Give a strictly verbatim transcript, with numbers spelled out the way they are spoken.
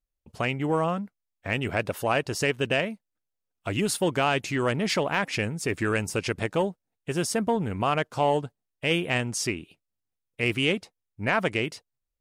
The plane you were on, and you had to fly it to save the day? A useful guide to your initial actions if you're in such a pickle is a simple mnemonic called A N C. Aviate, navigate,